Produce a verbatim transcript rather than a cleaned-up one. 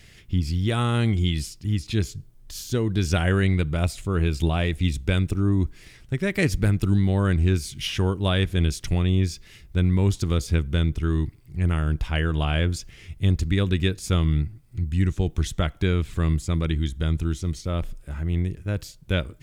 he's young. He's he's just so desiring the best for his life. He's been through, like that guy's been through more in his short life in his twenties than most of us have been through in our entire lives. And to be able to get some beautiful perspective from somebody who's been through some stuff, I mean, that's that